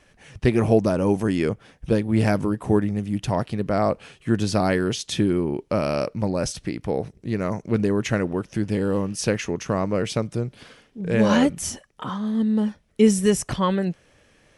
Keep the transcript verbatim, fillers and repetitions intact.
they could hold that over you. Like, we have a recording of you talking about your desires to uh, molest people, you know, when they were trying to work through their own sexual trauma or something. And what um, is this common